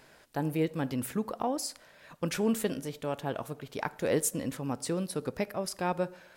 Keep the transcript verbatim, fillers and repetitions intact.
Dann wählt man den Flug aus und schon finden sich dort halt auch wirklich die aktuellsten Informationen zur Gepäckausgabe